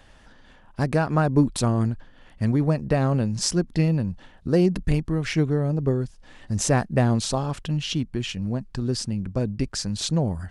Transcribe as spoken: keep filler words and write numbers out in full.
I got my boots on, and we went down and slipped in and laid the paper of sugar on the berth and sat down soft and sheepish and went to listening to Bud Dixon snore.